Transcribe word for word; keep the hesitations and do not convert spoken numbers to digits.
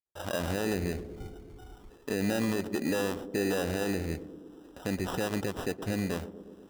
Ahalihi. Remember that last day Ahalihi, twenty-seventh of September.